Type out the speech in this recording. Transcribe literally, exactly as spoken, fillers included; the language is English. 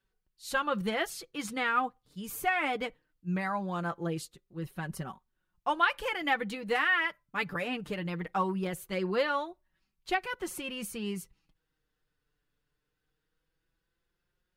Some of this is now, he said, marijuana laced with fentanyl. Oh, my kid would never do that. My grandkid would never do. Oh, yes, they will. Check out the C D C's